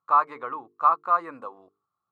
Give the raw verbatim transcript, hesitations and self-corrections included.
ಕಾಗೆಗಳು ಕಾಕಾ ಎಂದವು.